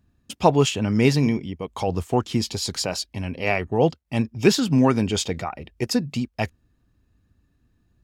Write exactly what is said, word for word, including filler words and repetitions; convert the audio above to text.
published an amazing new ebook called The Four Keys to Success in an A I World. And this is more than just a guide. It's a deep